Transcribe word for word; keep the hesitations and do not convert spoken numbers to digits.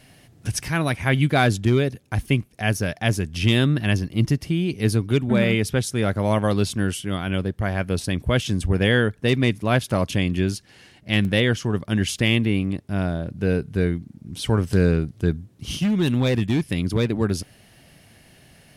that's kind of like how you guys do it. I think as a as a gym and as an entity is a good way, mm-hmm. especially like a lot of our listeners, you know, I know they probably have those same questions where they're they've made lifestyle changes and they are sort of understanding uh, the the sort of the the human way to do things, the way that we're designed.